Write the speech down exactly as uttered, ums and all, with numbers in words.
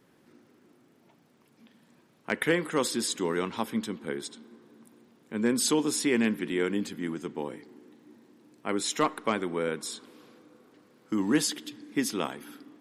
I came across this story on Huffington Post and then saw the C N N video and interview with the boy. I was struck by the words, "who risked his life